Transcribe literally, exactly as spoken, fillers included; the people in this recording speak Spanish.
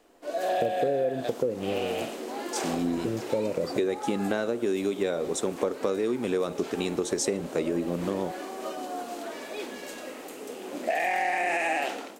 sea, puede dar un poco de miedo. Sí, tienes toda la razón. Que de aquí en nada yo digo ya, o sea, un parpadeo y me levanto teniendo sesenta. Yo digo, no.